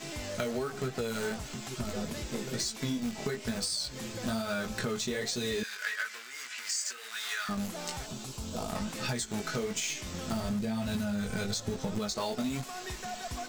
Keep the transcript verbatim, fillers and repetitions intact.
I worked with a, uh, a speed and quickness uh, coach. He actually, I, I believe he's still the um, um, high school coach um, down in a, at a school called West Albany.